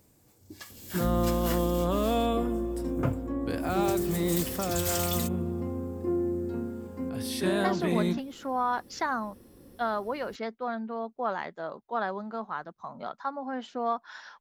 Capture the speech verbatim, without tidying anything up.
נאות ואז מפעליו אשר 但是我听说像呃，我有些多伦多过来的过来温哥华的朋友，他们会说